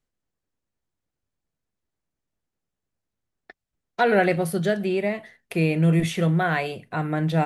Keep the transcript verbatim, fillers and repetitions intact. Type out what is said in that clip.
Allora le posso già dire che non riuscirò mai a mangiare